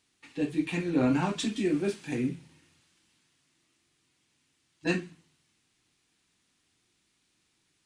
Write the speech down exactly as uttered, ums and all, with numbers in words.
that we can learn how to deal with pain, then